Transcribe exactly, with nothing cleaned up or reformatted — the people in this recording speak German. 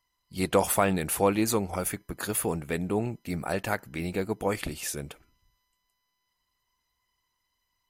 Jedoch fallen in Vorlesungen häufig Begriffe und Wendungen, die im Alltag weniger gebräuchlich sind.